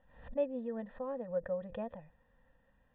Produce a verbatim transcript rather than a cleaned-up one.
Maybe you and Father will go together.